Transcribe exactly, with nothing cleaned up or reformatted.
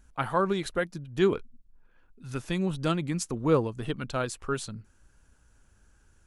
I hardly expected to do it. The thing was done against the will of the hypnotized person.